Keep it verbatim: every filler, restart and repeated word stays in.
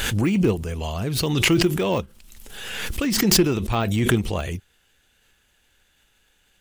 rebuild their lives on the truth of God. Please consider the part you can play